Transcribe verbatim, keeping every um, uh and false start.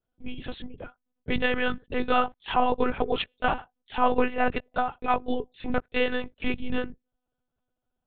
있었습니다. 왜냐하면 내가 사업을 하고 싶다, 사업을 해야겠다 라고 생각되는 계기는